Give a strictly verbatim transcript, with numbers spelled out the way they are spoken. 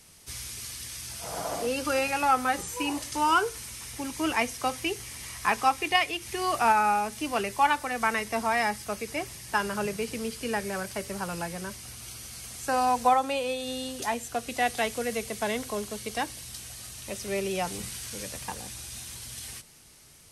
এই হয়ে গেল আমার সিম্পল কুলকুল আইস কফি। আর কফিটা একটু কি বলে কড়া করে বানাইতে হয় আইস কফিতে, তা না হলে বেশি মিষ্টি লাগলে আবার খাইতে ভালো লাগে না। সো গরমে এই আইস কফিটা ট্রাই করে দেখতে পারেন, কোল্ড কফিটা। It's really yummy. কালার